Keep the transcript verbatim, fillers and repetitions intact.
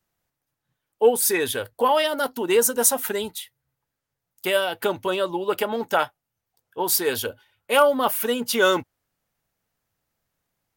Ou seja, qual é a natureza dessa frente que a campanha Lula quer montar? Ou seja, é uma frente ampla.